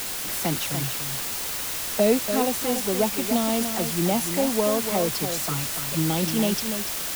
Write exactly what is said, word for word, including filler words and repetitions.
century. Both palaces were recognized as UNESCO World Heritage Sites in nineteen eighty-eight